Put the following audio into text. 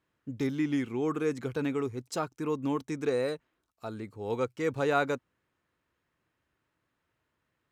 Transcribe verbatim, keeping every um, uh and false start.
ಡೆಲ್ಲಿಲಿ road ರೇಜ್ ಘಟನೆಗಳು ಹೆಚ್ಚಾಗ್ತಿರೋದ್ ನೋಡ್ತಿದ್ರೆ ಅಲ್ಲಿಗ್ ಹೋಗಕ್ಕೇ ಭಯ ಆಗತ್ತೆ.